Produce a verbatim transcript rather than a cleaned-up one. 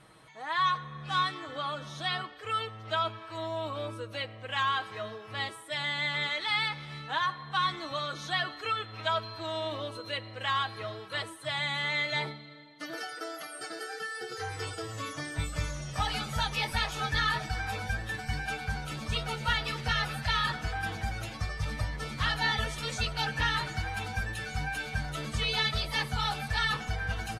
A pan orzeł król ptoków wyprawią wesele, a pan orzeł król ptoków wyprawią wesele. Poją sobie za żonach dzików panią Kacka, a Waruszku Sikorka, czy Jani Zasłowska.